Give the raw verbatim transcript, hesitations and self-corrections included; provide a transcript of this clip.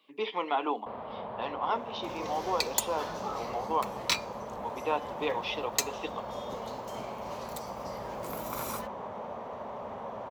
بيحمل معلومة، لأنه أهم إشي في موضوع الإرشاد وموضوع مبيدات البيع والشراء وكذا الثقة.